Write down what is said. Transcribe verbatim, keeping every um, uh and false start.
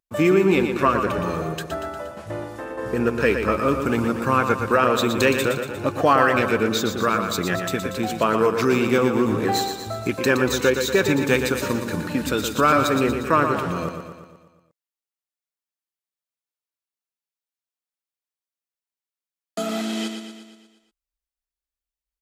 Viewing in private mode. In the paper Opening the Private Browsing Data, Acquiring Evidence of Browsing Activities by Rodrigo Ruiz, it demonstrates getting data from computers browsing in private mode.